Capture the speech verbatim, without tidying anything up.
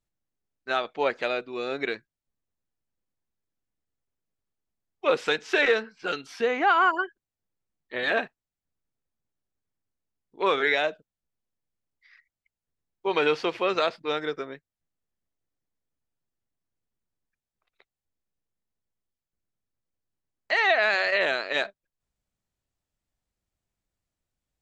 Não, pô, aquela do Angra. Pô, Saint Seiya. Saint Seiya. É? Pô, obrigado. Pô, mas eu sou fãzaço do Angra também. É, é, é.